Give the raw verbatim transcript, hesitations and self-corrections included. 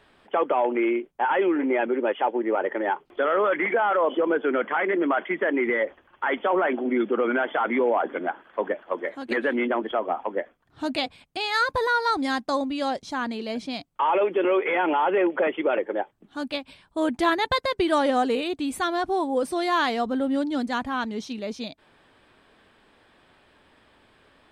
ကြောက်တောင်တွေအဲလိုနေရာမျိုးတွေမှာရှာဖွေနေပါတယ်ခင်ဗျကျွန်တော်တို့အဓိကတော့ပြောမယ်ဆိုရင်တော့ထိုင်းနဲ့မြန်မာထိစပ်နေတဲ့အဲကြောက်လိုက်ကူတွေကိုတော်တော်များများရှာပြီးတော့ပါခင်ဗျဟုတ်ကဲ့ဟုတ်ကဲ့နေဆက်မြင်းချောင်းတစ်လျှောက်ကဟုတ်ကဲ့ဟုတ်ကဲ့အင်အားဘယ်လောက်လောက်များတုံးပြီးတော့ရှာနေလဲရှင်အားလုံးကျွန်တော်တို့အင်အား၅၀ဦးခန့်ရှိပါတယ်ခင်ဗျဟုတ်ကဲ့ဟိုဒါနဲ့ပတ်သက်ပြီးတော့ရောလေဒီဆောင်ရွက်ဖို့ကိုအစိုးရရောဘယ်လိုမျိုးညွှန်ကြားထားတာမျိုးရှိလဲရှင်